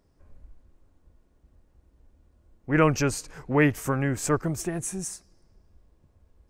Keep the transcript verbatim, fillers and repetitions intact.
We don't just wait for new circumstances.